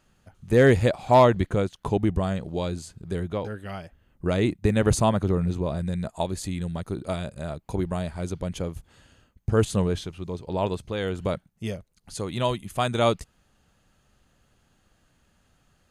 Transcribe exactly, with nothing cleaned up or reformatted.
They're hit hard because Kobe Bryant was their GOAT. Their guy. Right? They never saw Michael Jordan as well. And then obviously, you know, Michael uh, uh, Kobe Bryant has a bunch of personal relationships with those a lot of those players. But yeah. So, you know, you find it out.